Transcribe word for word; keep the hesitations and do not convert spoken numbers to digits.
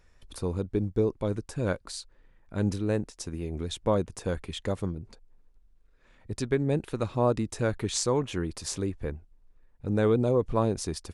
The hospital had been built by the Turks and lent to the English by the Turkish government. It had been meant for the hardy Turkish soldiery to sleep in, and there were no appliances to